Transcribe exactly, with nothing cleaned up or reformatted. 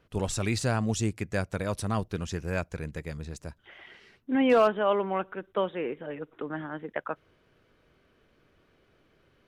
tulossa lisää musiikkiteatteria? Oletko sä nauttinut siitä teatterin tekemisestä? No joo, se on ollut mulle kyllä tosi iso juttu. Mehän sitä